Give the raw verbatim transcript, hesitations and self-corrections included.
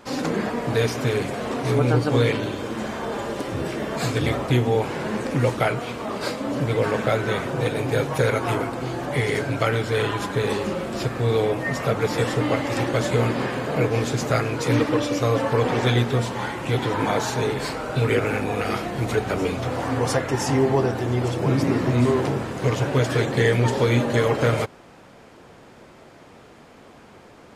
de este de un grupo del delictivo local, digo local de, de la entidad federativa. Eh, varios de ellos que se pudo establecer su participación, algunos están siendo procesados por otros delitos y otros más eh, murieron en un enfrentamiento. O sea que sí hubo detenidos por este delito. Por supuesto, y que hemos podido, que ahorita